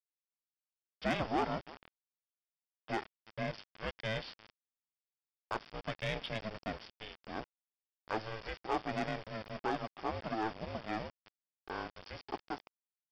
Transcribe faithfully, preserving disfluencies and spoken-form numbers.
Seine Worte? Ja, der ist wirklich absoluter Gamechanger mit seinem Speed, ne? Also du siehst auch, wenn die, die beiden Punkte, die er rumgehen, äh, du siehst auch, dass